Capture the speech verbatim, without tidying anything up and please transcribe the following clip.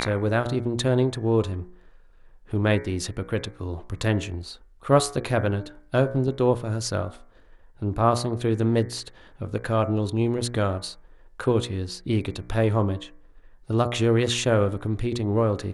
actor, without even turning toward him, who made these hypocritical pretensions, crossed the cabinet, opened the door for herself, and passing through the midst of the cardinal's numerous guards, courtiers eager to pay homage, the luxurious show of a competing royalty